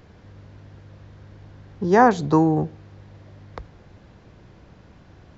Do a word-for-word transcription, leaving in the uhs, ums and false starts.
я жду